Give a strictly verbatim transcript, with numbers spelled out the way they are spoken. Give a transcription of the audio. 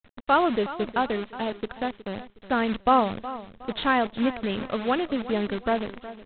followed this with others as successor, signed Balls, the child's nickname of one of his younger brothers.